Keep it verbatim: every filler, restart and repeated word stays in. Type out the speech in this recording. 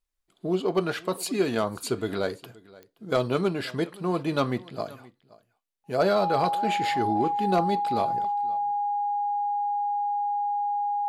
us op een Spaziergang zu begleiten. Wer nimmer nicht mit, nur Dynamitleier. Ja, ja, der hat richtig gehört, Dynamitleier.